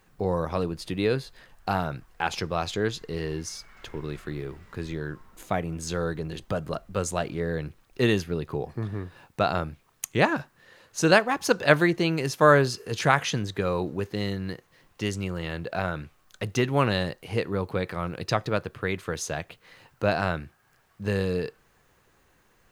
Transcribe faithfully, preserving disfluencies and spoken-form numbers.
or Hollywood studios, um, Astro Blasters is totally for you because you're fighting Zurg and there's Buzz Lightyear and it is really cool. Mm-hmm. But um, yeah, so that wraps up everything as far as attractions go within Disneyland. Um, I did want to hit real quick on, I talked about the parade for a sec, but um, the